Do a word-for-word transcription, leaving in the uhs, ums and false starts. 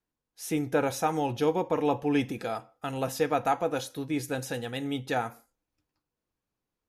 S'interessà molt jove per la política, en la seva etapa d'estudis d'ensenyament mitjà.